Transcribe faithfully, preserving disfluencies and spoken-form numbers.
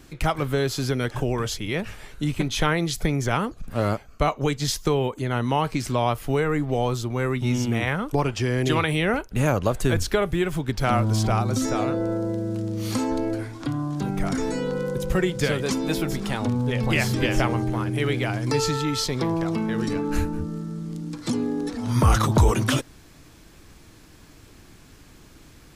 a couple of verses and a chorus here. You can change things up. All right. But we just thought, you know, Mikey's life, where he was and where he is mm, now. What a journey. Do you want to hear it? Yeah, I'd love to. It's got a beautiful guitar at the start. Let's start it. Okay. It's pretty deep. So this, this would be Callum. Yeah, yeah, yeah. Callum playing. Here we go. And this is you singing, Callum. Here we go. Michael Gordon.